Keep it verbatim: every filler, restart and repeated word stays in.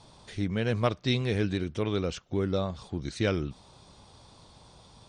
Jiménez Martín es el director de la Escuela Judicial.